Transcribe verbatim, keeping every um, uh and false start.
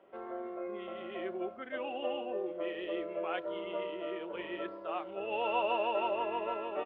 И угрюмей могилы самой.